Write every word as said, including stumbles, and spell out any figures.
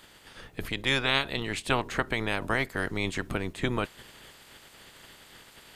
If you do that and you're still tripping that breaker, it means you're putting too much